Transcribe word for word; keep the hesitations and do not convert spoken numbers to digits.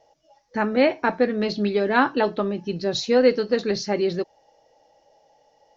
També ha permès millorar l'automatització de totes les sèries de computació.